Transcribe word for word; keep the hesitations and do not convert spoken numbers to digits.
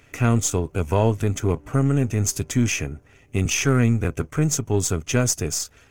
council evolved into a permanent institution, ensuring that the principles of justice,